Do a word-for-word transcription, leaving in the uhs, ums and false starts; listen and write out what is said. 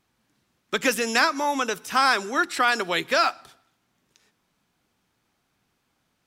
Because in that moment of time, we're trying to wake up.